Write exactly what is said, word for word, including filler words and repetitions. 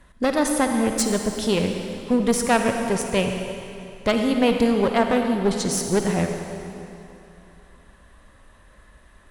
Let us send her to the fakir who discovered this thing, that he may do whatever he wishes with her.